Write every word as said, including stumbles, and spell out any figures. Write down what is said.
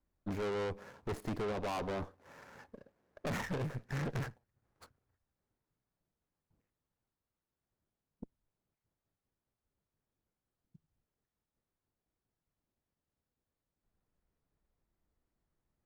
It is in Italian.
gioco vestito da papa.